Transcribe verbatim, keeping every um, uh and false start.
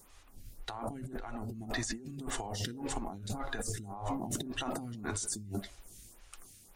Dabei wird eine romantisierende Vorstellung vom Alltag der Sklaven auf den Plantagen inszeniert.